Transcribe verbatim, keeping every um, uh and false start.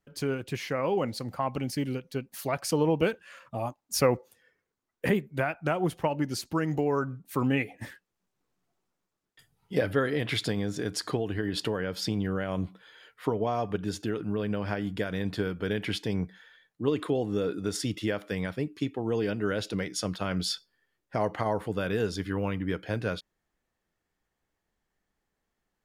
to to show and some competency to, to flex a little bit. Uh, so, hey, that that was probably the springboard for me. Yeah, very interesting. It's, it's cool to hear your story. I've seen you around for a while, but just didn't really know how you got into it. But interesting, really cool, the the C T F thing. I think people really underestimate sometimes how powerful that is if you're wanting to be a pen tester.